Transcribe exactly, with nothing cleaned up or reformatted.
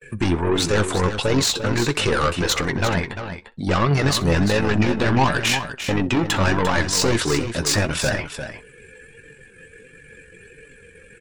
Beaver was therefore placed under the care of Mister McKnight. Young and his men then renewed their march, and in due time arrived safely at Santa Fe.